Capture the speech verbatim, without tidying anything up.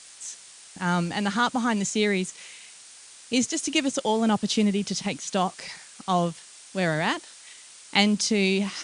Um, and the heart behind the series is just to give us all an opportunity to take stock of where we're at and to